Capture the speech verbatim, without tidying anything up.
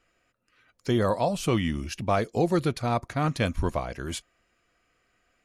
They are also used by over-the-top content providers